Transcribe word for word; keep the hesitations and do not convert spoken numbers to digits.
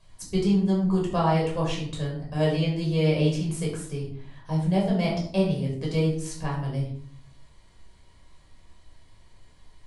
bidding them goodbye at Washington early in the year eighteen sixty, I've never met any of the Davis family.